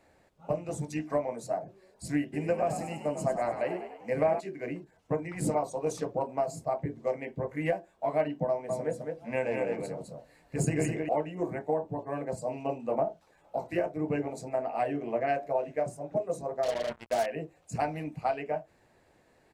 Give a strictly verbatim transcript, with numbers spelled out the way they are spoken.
बन्द सूची क्रम अनुसार श्री बिन्दवासिनी कंसाकारलाई निर्वाचित गरी प्रतिनिधि सभा सदस्य पदमा स्थापित गर्ने प्रक्रिया अगाडि बढाउने समेत निर्णय गरेको छ। त्यसैगरी अडियो रेकर्ड प्रकरणका सम्बन्धमा अख्तियार दुरुपयोग अनुसन्धान आयोग लगायतका अधिकार सम्पन्न सरकारवाला निकायले छानबिन थालेका